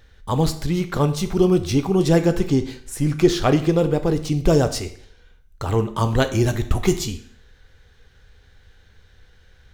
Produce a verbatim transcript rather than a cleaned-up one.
আমার স্ত্রী কাঞ্চিপুরমের যে কোনো জায়গা থেকে সিল্কের শাড়ি কেনার ব্যাপারে চিন্তায় আছে, কারণ আমরা এর আগে ঠকেছি।